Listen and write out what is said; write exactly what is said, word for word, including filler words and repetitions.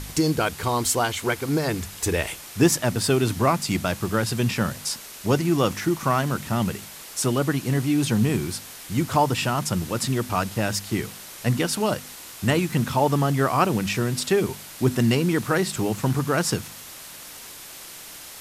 LinkedIn.com slash recommend today. This episode is brought to you by Progressive Insurance. Whether you love true crime or comedy, celebrity interviews or news, you call the shots on what's in your podcast queue. And guess what? Now you can call them on your auto insurance too with the Name Your Price tool from Progressive.